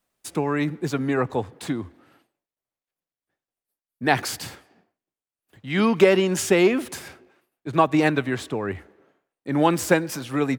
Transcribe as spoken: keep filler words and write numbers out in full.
story is a miracle too. Next, you getting saved is not the end of your story. In one sense, it's really